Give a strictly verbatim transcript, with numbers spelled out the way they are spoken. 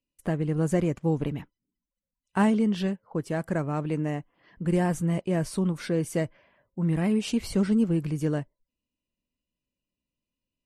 ставили в лазарет вовремя. Айлин же, хоть и окровавленная, грязная и осунувшаяся, умирающей все же не выглядела.